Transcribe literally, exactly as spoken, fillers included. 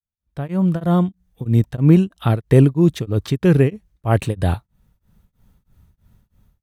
ᱛᱟᱭᱚᱢ ᱫᱟᱨᱟᱢ ᱩᱱᱤ ᱛᱟᱹᱢᱤᱞ ᱟᱨ ᱛᱮᱞᱮᱜᱩ ᱪᱚᱞᱚᱛ ᱪᱤᱛᱟᱹᱨ ᱨᱮᱭ ᱯᱟᱴᱷ ᱞᱮᱫᱟ ᱾